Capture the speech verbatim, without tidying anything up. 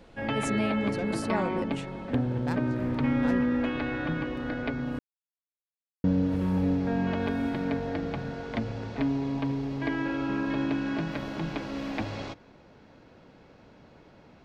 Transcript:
His name was Musyarovich.